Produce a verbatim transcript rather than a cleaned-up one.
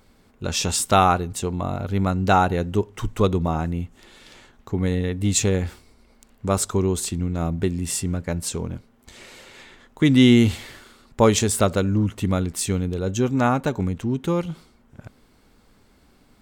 lascia stare, insomma, rimandare a do- tutto a domani, come dice Vasco Rossi in una bellissima canzone. Quindi poi c'è stata l'ultima lezione della giornata come tutor,